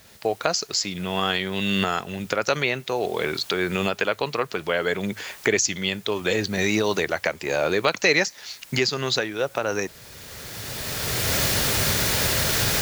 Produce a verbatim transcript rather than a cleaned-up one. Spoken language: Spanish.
pocas, si no hay una, un tratamiento o estoy en una tela control, pues voy a ver un crecimiento desmedido de la cantidad de bacterias y eso nos ayuda para de